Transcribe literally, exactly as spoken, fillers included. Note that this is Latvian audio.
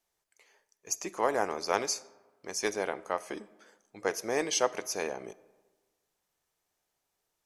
Es tiku vaļā no Zanes, mēs iedzērām kafiju un pēc mēneša apprecējāmies.